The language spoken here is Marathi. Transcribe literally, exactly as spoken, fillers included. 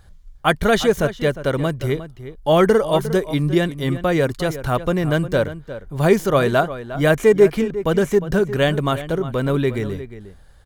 अठराशे सत्त्यात्तर मध्ये ऑर्डर ऑफ द इंडियन एम्पायरच्या स्थापनेनंतर व्हाईसरॉयला याचे देखील पदसिद्ध ग्रँड मास्टर बनवले गेले.